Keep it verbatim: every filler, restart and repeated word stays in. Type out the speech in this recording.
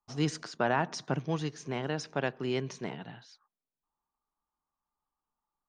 Els discs barats per músics negres per a clients negres.